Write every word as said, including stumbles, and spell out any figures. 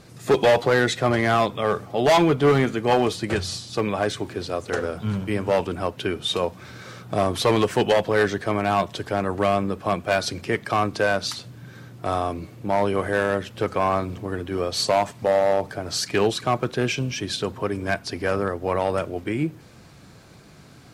football players coming out, or along with doing it, the goal was to get some of the high school kids out there to mm. be involved and help too. So um, some of the football players are coming out to kind of run the punt, pass, and kick contest. Um, Molly O'Hara took on, we're going to do a softball kind of skills competition. She's still putting that together of what all that will be.